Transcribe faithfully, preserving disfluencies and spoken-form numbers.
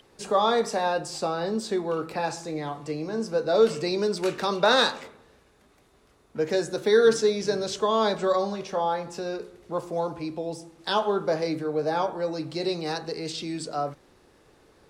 Scribes had sons who were casting out demons, but those demons would come back because the Pharisees and the scribes were only trying to reform people's outward behavior without really getting at the issues of